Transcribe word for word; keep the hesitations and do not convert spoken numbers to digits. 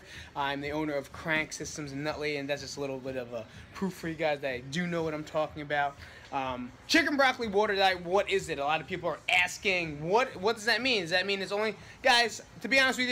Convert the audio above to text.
I'm the owner of Crank Systems in Nutley, and that's just a little bit of a proof for you guys that I do know what I'm talking about. Um, chicken broccoli water diet, what is it? A lot of people are asking, what, what does that mean? Does that mean it's only, guys, to be honest with you,